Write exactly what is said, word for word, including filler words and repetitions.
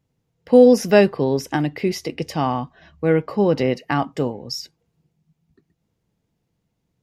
Paul's vocals and acoustic guitar were recorded outdoors.